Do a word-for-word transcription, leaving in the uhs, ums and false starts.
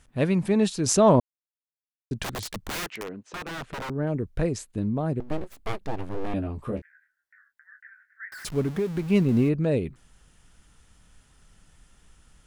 Having finished his song, he took his departure and set off at a rounder pace than might have been expected of a man on crutches. What a good beginning he had made.